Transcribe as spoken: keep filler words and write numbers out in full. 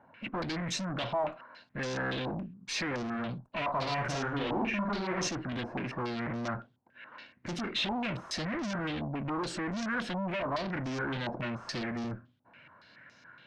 Bu benim için daha e, şey oluyor, avantajlı oluyor. Çünkü böyle şekilde söylüyorum ben. Peki şimdi senin böyle söylediğin göre senin de vardır bir yönetmen sevdiğin.